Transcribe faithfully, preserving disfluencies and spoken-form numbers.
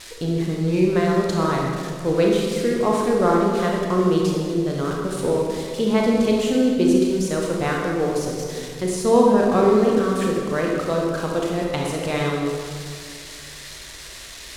in her new male attire, for when she threw off her riding habit on meeting him the night before, he had intentionally busied himself about the horses, and saw her only after the great cloak covered her as a gown.